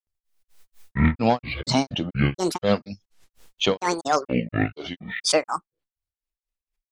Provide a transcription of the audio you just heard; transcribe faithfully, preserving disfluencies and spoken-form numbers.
want time to be family. Showing the old circle.